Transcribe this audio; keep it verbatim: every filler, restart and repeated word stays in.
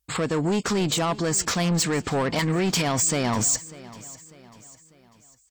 for the weekly jobless claims report and retail sales.